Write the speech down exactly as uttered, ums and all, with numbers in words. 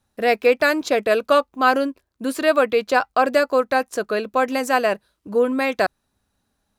रॅकेटान shuttlecock मारून दुसरे वटेच्या अर्द्या कोर्टांत सकयल पडलें जाल्यार गूण मेळटा.